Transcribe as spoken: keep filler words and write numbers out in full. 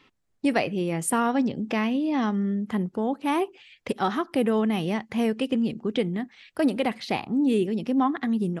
Như vậy thì so với những cái um, thành phố khác thì ở Hokkaido này á, theo cái kinh nghiệm của Trình á, có những cái đặc sản gì, có những cái món ăn gì